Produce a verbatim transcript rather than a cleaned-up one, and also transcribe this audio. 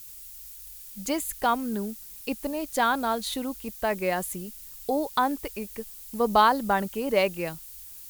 ਜਿਸ ਕੰਮ ਨੂੰ ਇਤਨੇ ਚਾਅ ਨਾਲ ਸ਼ੁਰੂ ਕੀਤਾ ਗਿਆ ਸੀ, ਉਹ ਅੰਤ ਇਕ ਵਬਾਲ ਬਣ ਕੇ ਰਹਿ ਗਿਆ.